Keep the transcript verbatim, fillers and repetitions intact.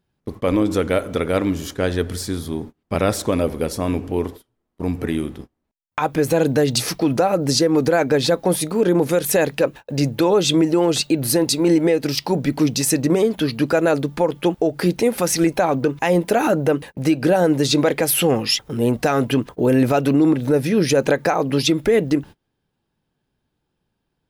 Porque para nós dragarmos os cais é preciso parar-se com a navegação no porto por um período. Apesar das dificuldades, Hemodraga já conseguiu remover cerca de dois milhões e duzentos mil metros cúbicos de sedimentos do canal do Porto, o que tem facilitado a entrada de grandes embarcações. No entanto, o elevado número de navios atracados impede